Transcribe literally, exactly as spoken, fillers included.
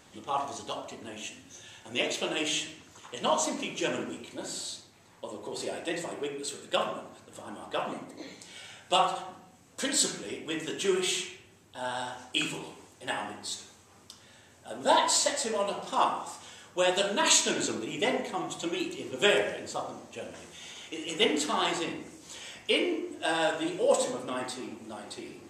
on the part of his adopted nation. And the explanation is not simply German weakness, although of course he identified weakness with the government, the Weimar government, but principally with the Jewish uh, evil in our midst. And that sets him on a path where the nationalism that he then comes to meet in Bavaria, in southern Germany, it, it then ties in. In uh, the autumn of nineteen nineteen,